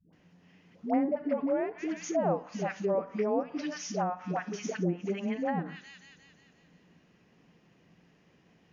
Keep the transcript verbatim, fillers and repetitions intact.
And the programs themselves have brought joy to the staff participating in them.